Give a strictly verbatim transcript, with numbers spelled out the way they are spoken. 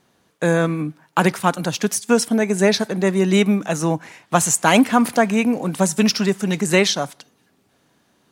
ähm, adäquat unterstützt wirst von der Gesellschaft, in der wir leben? Also was ist dein Kampf dagegen und was wünschst du dir für eine Gesellschaft?